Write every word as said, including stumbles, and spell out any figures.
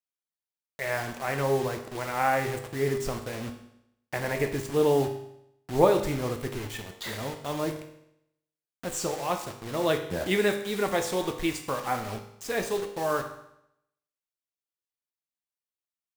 And I know, like, when I have created something, and then I get this little royalty notification, you know, I'm like, that's so awesome, you know, like, yeah. even if even if I sold the piece for, I don't know, say I sold it for